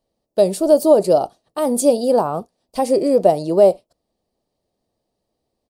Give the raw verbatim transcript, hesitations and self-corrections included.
本书的作者岸见一郎，他是日本一位